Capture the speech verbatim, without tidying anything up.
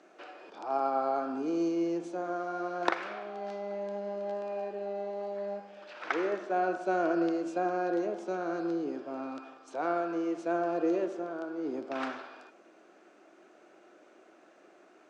ni sa re re sa sa ni sa re sa ni pa sa ni sa re sa ni pa